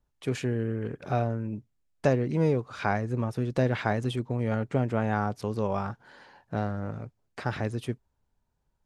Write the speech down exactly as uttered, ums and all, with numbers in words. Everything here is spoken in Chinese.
就是嗯，带着，因为有个孩子嘛，所以就带着孩子去公园儿转转呀，走走啊，嗯，看孩子去